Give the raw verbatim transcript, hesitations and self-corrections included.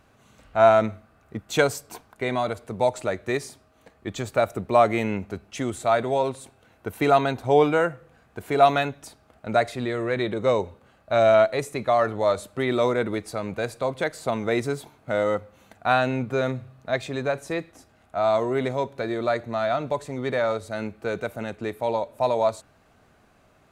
Um, it just came out of the box like this. You just have to plug in the two sidewalls, the filament holder, the filament, and actually you're ready to go. Uh, S D card was preloaded with some test objects, some vases, uh, and um, actually that's it. I uh, really hope that you liked my unboxing videos, and uh, definitely follow, follow us